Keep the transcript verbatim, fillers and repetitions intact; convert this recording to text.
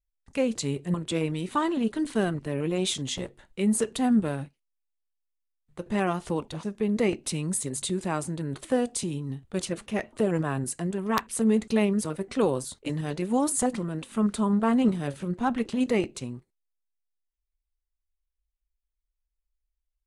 Katie and Jamie finally confirmed their relationship in September. The pair are thought to have been dating since two thousand thirteen, but have kept their romance under wraps amid claims of a clause in her divorce settlement from Tom banning her from publicly dating.